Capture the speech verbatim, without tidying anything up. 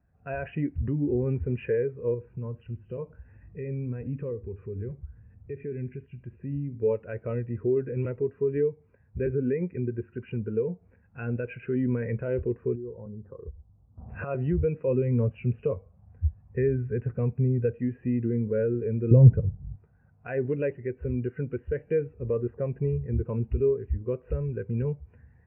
I actually do own some shares of Nordstrom stock in my eToro portfolio. If you're interested to see what I currently hold in my portfolio, there's a link in the description below, and that should show you my entire portfolio on eToro. Have you been following Nordstrom stock? Is it a company that you see doing well in the long term? I would like to get some different perspectives about this company in the comments below. If you've got some, let me know.